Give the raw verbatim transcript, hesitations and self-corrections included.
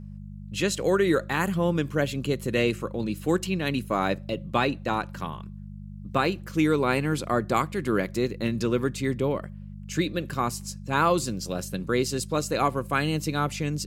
Just order your at-home impression kit today for only fourteen ninety-five dollars at Byte dot com. Byte Clear Liners are doctor-directed and delivered to your door. Treatment costs thousands less than braces, plus they offer financing options